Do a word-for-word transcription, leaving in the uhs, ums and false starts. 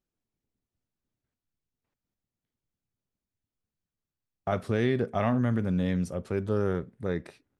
I played, I don't remember the names. I played the like